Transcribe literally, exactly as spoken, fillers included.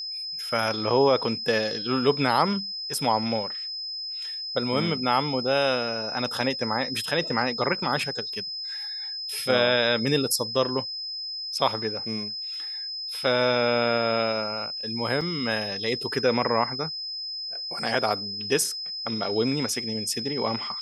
فاللي هو كنت له ابن عم اسمه عمار. فالمهم امم. ابن عمه ده انا اتخانقت معاه، مش اتخانقت معاه، جريت معاه شكل كده. اه. فمين اللي اتصدر له؟ صاحبي ده. امم. فالمهم لقيته كده مرة واحدة وانا قاعد على الديسك، اما قومني ماسكني من صدري وقام